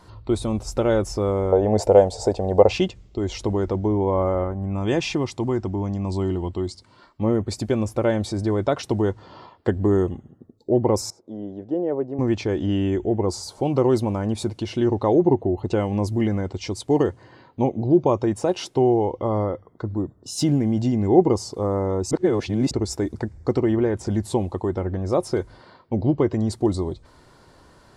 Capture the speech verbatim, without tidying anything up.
То есть он старается, и мы стараемся с этим не борщить, то есть чтобы это было не навязчиво, чтобы это было не назойливо. То есть мы постепенно стараемся сделать так, чтобы как бы образ и Евгения Вадимовича, и образ фонда Ройзмана, они все-таки шли рука об руку, хотя у нас были на этот счет споры. Но глупо отрицать, что э, как бы сильный медийный образ, э, который является лицом какой-то организации, ну, глупо это не использовать.